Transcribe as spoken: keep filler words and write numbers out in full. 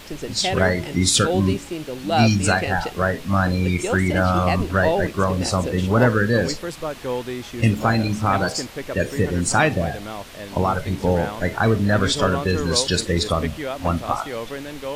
That's tenor, right. And these certain needs the I have, right? Money, freedom, right? Like growing something, whatever it is. Goldie, and finding products that fit inside that. A lot of people, like I would never start a business just based on one product.